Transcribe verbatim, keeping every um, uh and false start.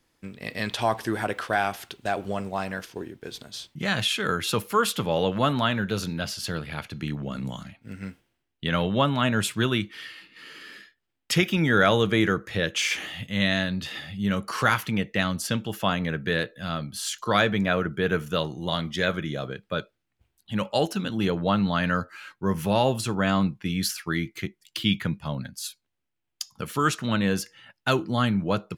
and, and talk through how to craft that one-liner for your business? Yeah, sure. So first of all, a one-liner doesn't necessarily have to be one line. Mm-hmm. You know, one-liner's really taking your elevator pitch and, you know, crafting it down, simplifying it a bit, um, scribing out a bit of the longevity of it. But, you know, ultimately a one-liner revolves around these three key components. The first one is outline what the